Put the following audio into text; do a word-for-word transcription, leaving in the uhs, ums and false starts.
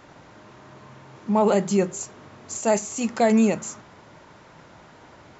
молодец соси конец